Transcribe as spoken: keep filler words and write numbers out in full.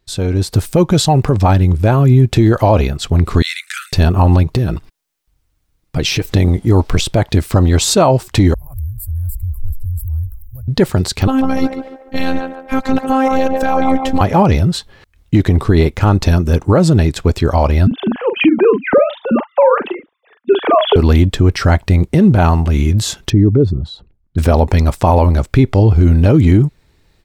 episode is to focus on providing value to your audience when creating content on LinkedIn. By shifting your perspective from yourself to your audience and asking questions like, what difference can I make? And how can I add value to my audience? You can create content that resonates with your audience and helps you build trust and authority. This can also lead to attracting inbound leads to your business, developing a following of people who know you,